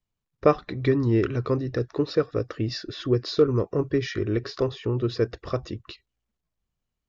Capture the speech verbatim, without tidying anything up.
Park Geun-hye, la candidate conservatrice, souhaite seulement empêcher l'extension de cette pratique.